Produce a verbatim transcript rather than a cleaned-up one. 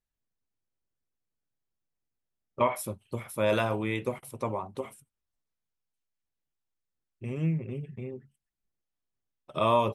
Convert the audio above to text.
تحفة تحفة يا لهوي، تحفة طبعا تحفة. مم، مم، مم. اه